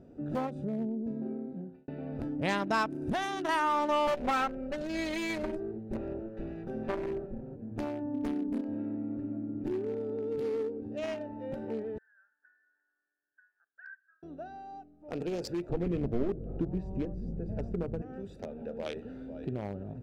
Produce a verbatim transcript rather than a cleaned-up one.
crossing, and I fell down on my knees. Andreas, willkommen in Rot. Du bist jetzt das erste Mal bei der Bluestage dabei. Genau, ja.